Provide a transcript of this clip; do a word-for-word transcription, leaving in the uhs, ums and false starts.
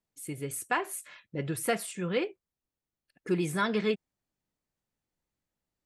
ces espaces, bah, de s'assurer que les ingrédients